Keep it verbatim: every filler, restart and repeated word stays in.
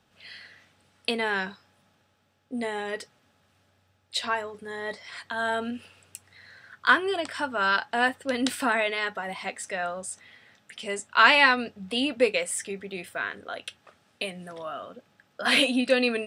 inner nerd, child nerd, um, I'm going to cover Earth, Wind, Fire and Air by the Hex Girls because I am the biggest Scooby-Doo fan, like, in the world. Like, you don't even